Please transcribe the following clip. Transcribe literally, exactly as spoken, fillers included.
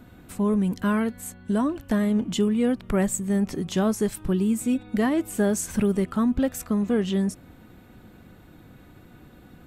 Performing Arts, longtime Juilliard president Joseph Polisi guides us through the complex convergence